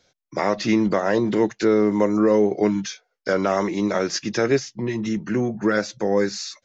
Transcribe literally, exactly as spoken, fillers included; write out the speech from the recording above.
Martin beeindruckte Monroe und er nahm ihn als Gitarristen in die Bluegrass Boys